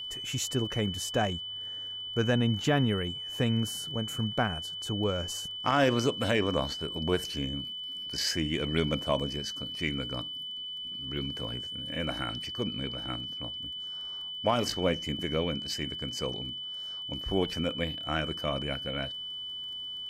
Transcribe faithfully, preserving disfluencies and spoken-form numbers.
she still came to stay. But then in January, things went from bad to worse. I was up the Hayward Hospital with Jean to see a rheumatologist, because Jean had got rheumatoid in her hand. She couldn't move her hand properly. Whilst waiting to go in to see the consultant, unfortunately, I had a cardiac arrest.